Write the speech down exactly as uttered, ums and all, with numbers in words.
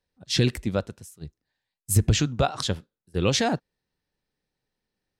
של כתיבת התסריט. זה פשוט בא, עכשיו, זה לא שאת